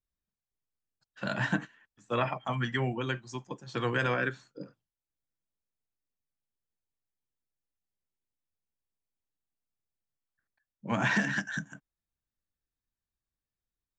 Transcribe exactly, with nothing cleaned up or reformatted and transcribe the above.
ف بصراحة محمل جيمه بقول لك بصوت واطي عشان ربنا لو عارف.